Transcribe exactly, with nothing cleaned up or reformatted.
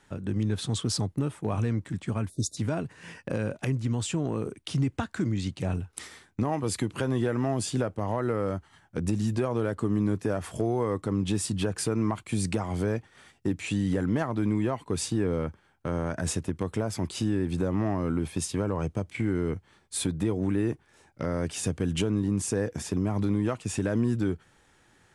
de mille neuf cent soixante-neuf au Harlem Cultural Festival euh, a une dimension euh, qui n'est pas que musicale. Non, parce que prennent également aussi la parole euh, des leaders de la communauté afro, euh, comme Jesse Jackson, Marcus Garvey, et puis il y a le maire de New York aussi, euh, euh, à cette époque-là, sans qui évidemment euh, le festival n'aurait pas pu euh, se dérouler, euh, qui s'appelle John Lindsay. C'est le maire de New York et c'est l'ami de...